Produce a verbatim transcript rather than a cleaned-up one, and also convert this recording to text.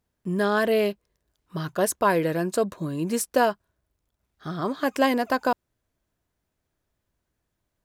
ना रे, म्हाका स्पायडरांचो भंय दिसता. हांव हात लायना ताका.